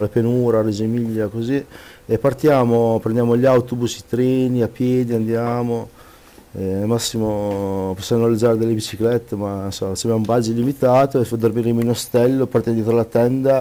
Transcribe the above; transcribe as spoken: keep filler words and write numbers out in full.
Pianura, Reggio Emilia, così, e partiamo, prendiamo gli autobus, i treni, a piedi andiamo, eh, al massimo possiamo noleggiare delle biciclette, ma so, abbiamo un budget limitato e dormiremo in ostello, partiamo dietro la tenda